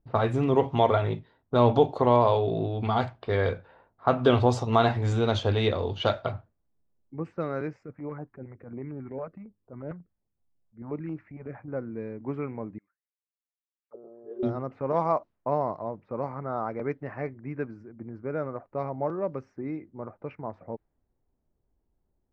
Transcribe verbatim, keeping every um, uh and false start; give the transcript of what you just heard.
فعايزين نروح مرة يعني. لو بكرة أو معاك آه، حد نتواصل معاه نحجز لنا شاليه أو شقة. بص انا لسه في واحد كان مكلمني دلوقتي، تمام، بيقول لي في رحله لجزر المالديف. انا بصراحه اه اه بصراحه انا عجبتني حاجه جديده بز- بالنسبه لي. انا رحتها مره بس ايه، ما رحتش مع صحابي.